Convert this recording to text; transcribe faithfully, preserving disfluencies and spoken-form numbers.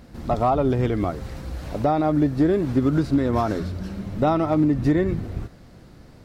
dhaqaale la heli maayo haddaan amni jirin dib u dhis ma imaanayso haddaanu amni jirin